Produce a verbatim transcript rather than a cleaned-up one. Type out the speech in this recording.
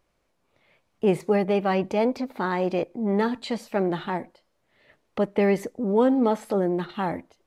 is where they've identified it not just from the heart, but there is one muscle in the heart